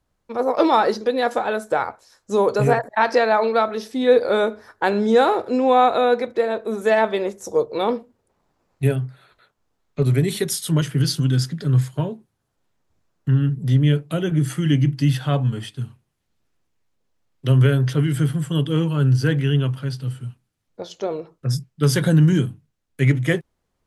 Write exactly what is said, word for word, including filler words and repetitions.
was auch immer, ich bin ja für alles da. So, das Ja. heißt, er hat ja da unglaublich viel äh, an mir, nur äh, gibt er sehr wenig zurück, ne? Ja. Also wenn ich jetzt zum Beispiel wissen würde, es gibt eine Frau, mh, die mir alle Gefühle gibt, die ich haben möchte, dann wäre ein Klavier für fünfhundert Euro ein sehr geringer Preis dafür. Das stimmt. Das, das ist ja keine Mühe. Er gibt Geld